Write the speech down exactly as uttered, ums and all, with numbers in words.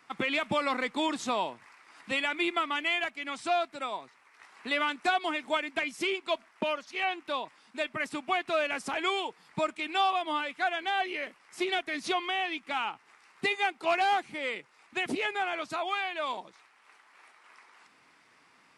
a pelear por los recursos. De la misma manera que nosotros levantamos el cuarenta y cinco por ciento del presupuesto de la salud, porque no vamos a dejar a nadie sin atención médica. Tengan coraje, defiendan a los abuelos.